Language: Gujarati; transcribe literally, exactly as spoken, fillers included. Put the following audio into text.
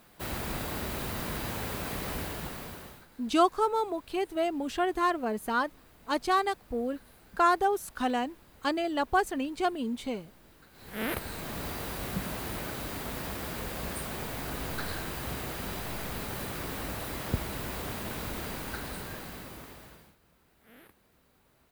જોખમો મુખ્યત્વે મુશળધાર વરસાદ, અચાનક પૂર, કાદવસ્ખલન અને લપસણી જમીન છે.